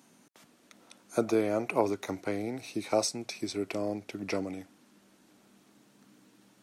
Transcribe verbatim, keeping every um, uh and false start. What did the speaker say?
At the end of the campaign he hastened his return to Germany.